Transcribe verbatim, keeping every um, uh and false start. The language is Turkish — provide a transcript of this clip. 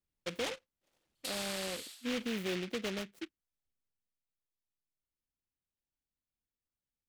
de eee, yedi yüz elli de demek ki